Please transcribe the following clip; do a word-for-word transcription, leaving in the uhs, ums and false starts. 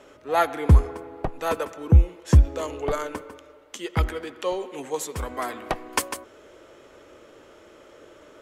Lágrima dada por um cidadão angolano que acreditou no vosso trabalho.